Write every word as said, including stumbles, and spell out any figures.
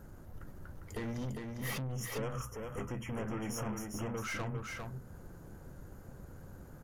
Ellie, Ellie Finistère était une adolescente bien au champ.